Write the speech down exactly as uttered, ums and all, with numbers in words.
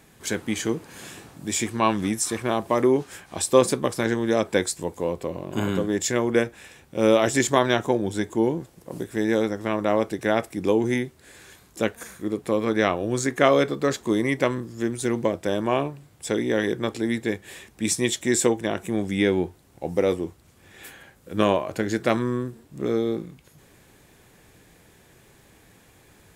přepíšu, když jich mám víc těch nápadů a z toho se pak snažím udělat text okolo toho. No. Mm. To většinou jde, až když mám nějakou muziku, abych věděl, tak nám dávat ty krátký, dlouhý, tak do toho to dělám. U muzikálu je to trošku jiný, tam vím zhruba téma, celý a jednotlivý ty písničky jsou k nějakému výjevu, obrazu. No, takže tam